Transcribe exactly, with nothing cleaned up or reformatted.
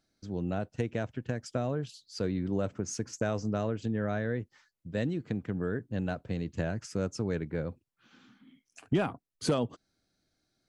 will not take after-tax dollars. So you left with six thousand dollars in your I R A. Then you can convert and not pay any tax. So that's a way to go. Yeah. So